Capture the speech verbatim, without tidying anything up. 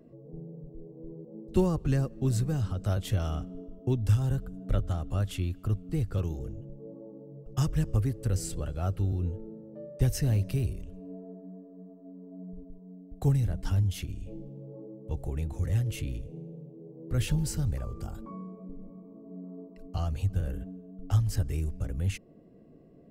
तो आपल्या उजव्या हाताच्या उद्धारक प्रतापाची कृत्ये करून आपल्या पवित्र स्वर्गातून त्याचे ऐकेल. कोणी रथांची व कोणी घोड्यांची प्रशंसा मिरवतात. आम्ही तर आमचा देव परमेश्वर